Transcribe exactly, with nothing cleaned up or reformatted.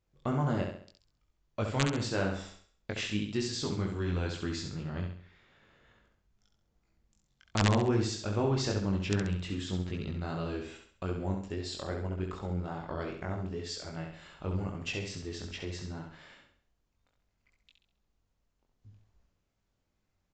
I'm on it. I find myself, actually, this is something I've realised recently, right? I'm always, I've always said I'm on a journey to something in that I've, I want this, or I want to become that, or I am this, and I, I want, I'm chasing this, I'm chasing that.